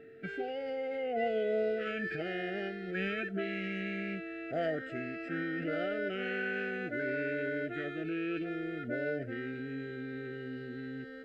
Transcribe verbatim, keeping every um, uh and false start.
Fall and come with me. I'll teach you the language of the little Mohi.